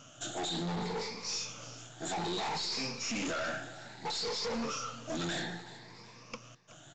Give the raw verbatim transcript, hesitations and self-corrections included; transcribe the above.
als het nodig is. En van de laatste vier jaar was zelfstandig ondernemer.